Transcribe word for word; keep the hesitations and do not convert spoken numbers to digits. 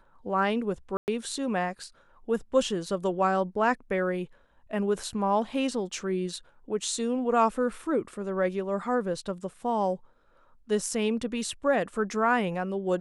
lined with brave sumacs, with bushes of the wild blackberry, and with small hazel trees, which soon would offer fruit for the regular harvest of the fall. This seemed to be spread for drying on the wood